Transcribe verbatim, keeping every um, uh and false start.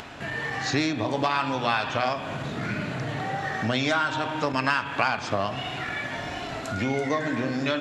श्री भगवान् उवाच मय्यासक्त मनाः पार्थ योगं युञ्जन्